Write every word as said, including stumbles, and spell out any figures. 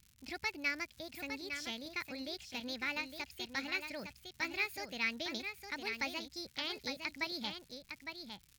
ध्रुपद नामक एक संगीत शैली का उल्लेख करने वाला सबसे पहला स्रोत पंद्रह सौ तिरानवे में अबुल फजल की ऐन ए अकबरी है।